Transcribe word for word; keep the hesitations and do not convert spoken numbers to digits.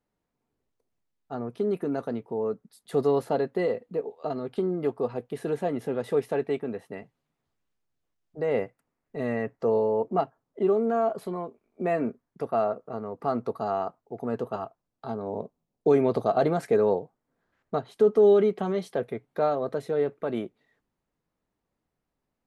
あの、筋肉ん中にこう、ち貯蔵されて、で、おあの、筋力を発揮する際にそれが消費されていくんですね。で、えっと、ま、いろんなその麺とか、あの、パンとかお米とか、あの、お芋とかありますけど、ま、一通り試した結果、私はやっぱり